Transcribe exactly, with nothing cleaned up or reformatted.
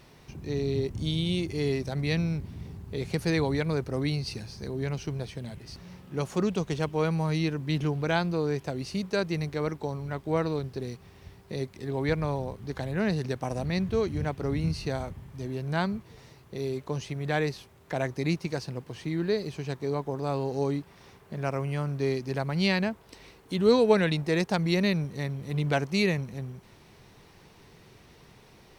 eh, y eh, también eh, jefe de gobierno de provincias, de gobiernos subnacionales. Los frutos que ya podemos ir vislumbrando de esta visita tienen que ver con un acuerdo entre eh, el gobierno de Canelones, el departamento, y una provincia de Vietnam eh, con similares características en lo posible. Eso ya quedó acordado hoy en la reunión de, de la mañana. Y luego, bueno, el interés también en, en, en invertir en, en